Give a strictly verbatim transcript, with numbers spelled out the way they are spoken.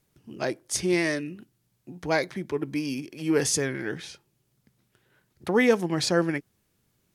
like ten black people to be U S senators. Three of them are serving.